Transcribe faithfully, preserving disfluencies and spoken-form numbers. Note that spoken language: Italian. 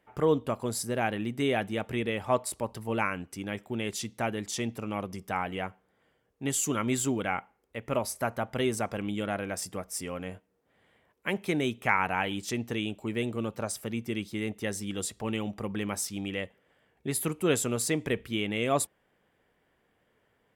pronto a considerare l'idea di aprire hotspot volanti in alcune città del centro-nord Italia. Nessuna misura è però stata presa per migliorare la situazione. Anche nei C A R A, i centri in cui vengono trasferiti i richiedenti asilo, si pone un problema simile. Le strutture sono sempre piene e ospitano